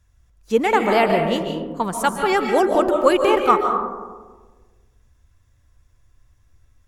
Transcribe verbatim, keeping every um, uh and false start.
என்னடா விளையாடுற நீ? அவன் சப்பையா கோல் போட்டு போயிட்டே இருக்கான்.